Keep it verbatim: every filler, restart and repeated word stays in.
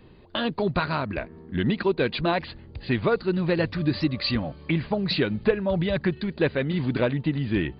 Incomparable. Le Micro-Touch Max, c'est votre nouvel atout de séduction. Il fonctionne tellement bien que toute la famille voudra l'utiliser.